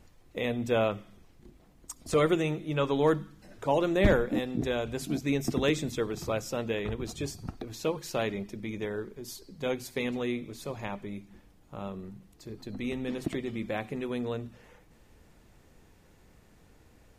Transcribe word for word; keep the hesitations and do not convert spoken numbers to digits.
And uh, so everything, you know, the Lord called him there, and uh, this was the installation service last Sunday, and it was just, it was so exciting to be there. Was, Doug's family was so happy um, to, to be in ministry, to be back in New England.